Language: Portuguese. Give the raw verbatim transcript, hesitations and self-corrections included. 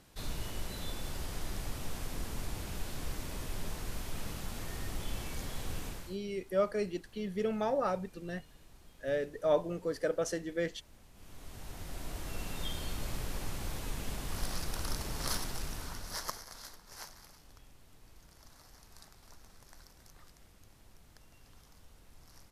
E eu acredito que vira um mau hábito, né? É, alguma coisa que era para ser divertida.